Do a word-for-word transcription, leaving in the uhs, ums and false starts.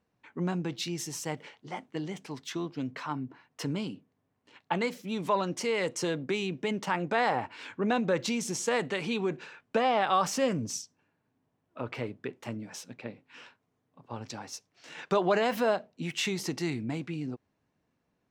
Remember, Jesus said, let the little children come to me. And if you volunteer to be Bintang Bear, remember, Jesus said that he would bear our sins. Okay, bit tenuous, okay, apologize. But whatever you choose to do, maybe the